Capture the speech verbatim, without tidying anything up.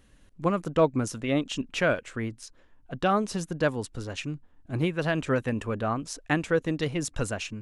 One of the dogmas of the ancient church reads, "A dance is the devil's possession, and he that entereth into a dance entereth into his possession."